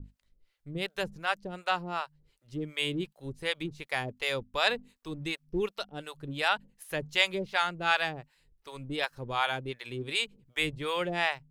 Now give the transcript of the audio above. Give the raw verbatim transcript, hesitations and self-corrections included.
में दस्सना चांह्‌दा हा जे मेरी कुसै बी शिकायतै उप्पर तुं'दी तुर्त अनुक्रिया सच्चैं गै शानदार ऐ। तुं'दी अखबारा दी डलीवरी बेजोड़ ऐ।